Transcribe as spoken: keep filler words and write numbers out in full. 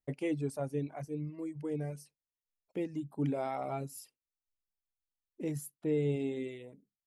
que ellos hacen, hacen muy buenas películas, este,